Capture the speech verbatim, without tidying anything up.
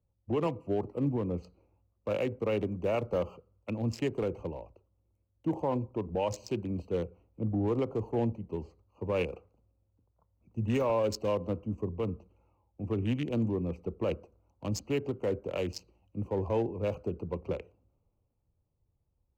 Boonop word inwoners by uitbreiding dertig in onsekerheid gelaat. Toegang tot basiese dienste en behoorlike grondtitels geweier. Die D A is daarnaartoe verbind om vir hierdie inwoners te pleit, aanspreeklikheid te eis en volhul regte te beklei.